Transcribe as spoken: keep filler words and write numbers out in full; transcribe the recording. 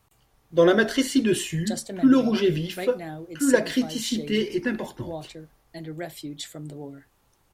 Dans la matrice ci-dessus, plus le rouge est vif, plus la criticité est importante.